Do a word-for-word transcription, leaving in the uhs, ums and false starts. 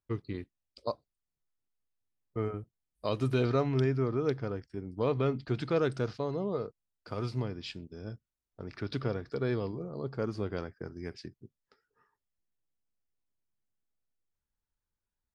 Çok iyi. A- Hı. Adı Devran mı neydi orada da karakterin? Valla ben kötü karakter falan ama karizmaydı şimdi ya. Hani kötü karakter eyvallah ama karizma karakterdi gerçekten.